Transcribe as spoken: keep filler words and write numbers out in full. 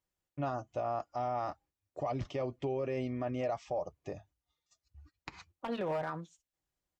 Nata a qualche autore in maniera forte? Allora,